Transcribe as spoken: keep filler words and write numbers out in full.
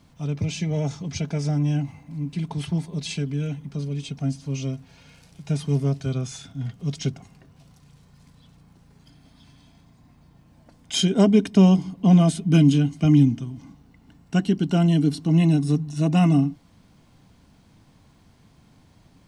ale prosiła o przekazanie kilku słów od siebie i pozwolicie Państwo, że te słowa teraz odczytam. Czy aby kto o nas będzie pamiętał? Takie pytanie we wspomnieniach zadana